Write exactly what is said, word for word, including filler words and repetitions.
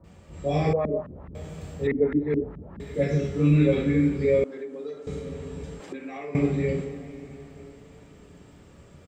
बार एक गड्डी से कैसे सुनने लगी मुझे और मेरी मदद करने नाल मुझे